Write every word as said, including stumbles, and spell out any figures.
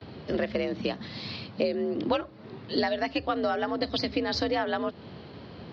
en referencia. Eh, bueno, la verdad es que cuando hablamos de Josefina Soria hablamos